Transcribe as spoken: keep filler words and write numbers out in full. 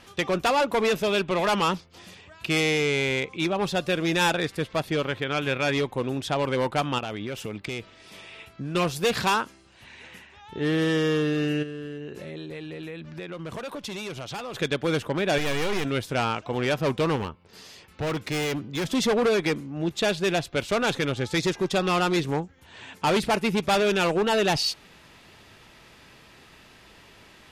Te contaba al comienzo del programa que íbamos a terminar este espacio regional de radio con un sabor de boca maravilloso, el que nos deja el, el, el, el, el de los mejores cochinillos asados que te puedes comer a día de hoy en nuestra comunidad autónoma. Porque yo estoy seguro de que muchas de las personas que nos estáis escuchando ahora mismo habéis participado en alguna de las